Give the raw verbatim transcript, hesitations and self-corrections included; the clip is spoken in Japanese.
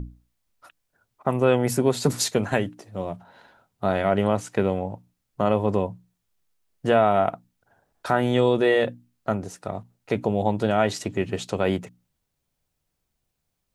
犯罪を見過ごしてほしくないっていうのが、はい、ありますけども。なるほど。じゃあ、寛容で、なんですか？結構もう本当に愛してくれる人がいいって